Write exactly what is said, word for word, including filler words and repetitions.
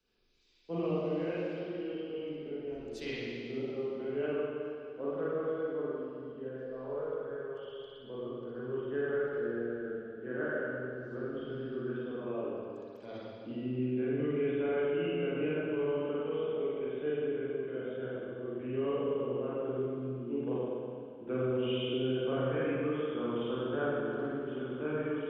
Bueno, lo trivial, eso sí que lo tengo impregnado. Sí. Lo, lo trivial. Otra cosa es, bueno, y, y hasta ahora tenemos, bueno, tenemos guerra, eh, guerra en completo sentido de esta palabra. Claro. Y tengo que estar aquí cambiando por otra cosa porque sé que tengo que hacerlo, porque yo formo parte de un grupo de los eh, evangélicos, de los sanitarios, los médicos sanitarios,